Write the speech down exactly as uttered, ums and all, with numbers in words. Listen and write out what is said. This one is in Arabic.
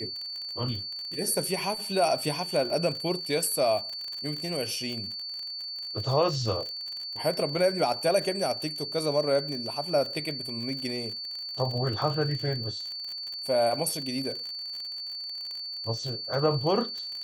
قول لي. يا اسطى في حفله في حفله لادم بورت يا اسطى يوم اتنين وعشرين. بتهزر؟ وحياة ربنا يا ابني بعتها لك يا ابني على التيك توك كذا مره يا ابني. الحفله التيكت ب تمنمية جنيه طب والحفله دي فين بس؟ في مصر الجديده. مصر ادم بورت؟